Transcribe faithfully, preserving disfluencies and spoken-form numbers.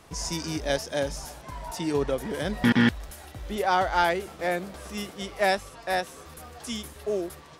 C E S S T O W N. B R I N C E S S T O